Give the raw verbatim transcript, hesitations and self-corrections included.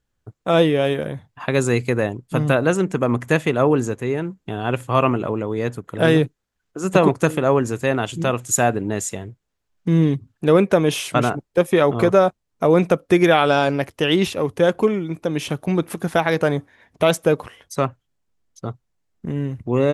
ايوه ايوه ايوه. حاجة زي كده يعني. فانت امم. لازم تبقى مكتفي الاول ذاتيا، يعني عارف هرم الاولويات والكلام ده. ايوه. لازم تبقى وكو... مكتفي الاول ذاتيا عشان تعرف تساعد الناس يعني. امم. لو انت مش مش فانا مكتفي او اه كده، او انت بتجري على انك تعيش او تاكل، انت مش هتكون بتفكر في أي حاجه تانية، انت عايز تاكل. صح صح. امم.